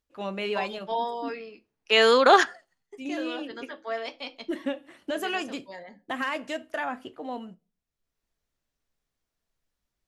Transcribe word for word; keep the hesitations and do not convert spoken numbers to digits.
como medio año. ¡Ay! ¡Qué duro! Sí. Qué duro, si no se puede. No solo no se yo, puede. Ajá, yo trabajé como